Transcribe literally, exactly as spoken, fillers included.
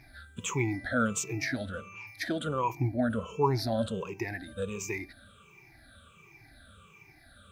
between parents and children. Children are often born to a horizontal identity. That is, they